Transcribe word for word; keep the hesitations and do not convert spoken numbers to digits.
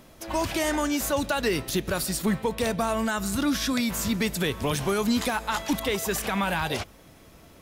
Pokémoni jsou tady! Připrav si svůj pokéball na vzrušující bitvy. Vlož bojovníka a utkej se s kamarády.